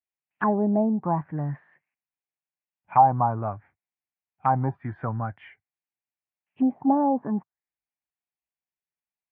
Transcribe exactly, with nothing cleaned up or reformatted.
I remain breathless. Hi, my love. I miss you so much. He smiles and